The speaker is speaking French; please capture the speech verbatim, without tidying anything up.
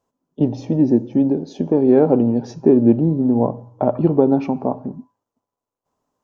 Il suit des études supérieures à l'université de l'Illinois à Urbana-Champaign.